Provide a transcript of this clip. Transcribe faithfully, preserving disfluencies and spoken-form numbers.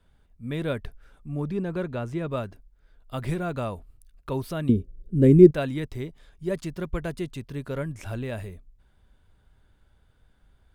मेरठ, मोदीनगर गाझियाबाद, अघेरा गाव, कौसानी, नैनीताल येथे या चित्रपटाचे चित्रीकरण झाले आहे.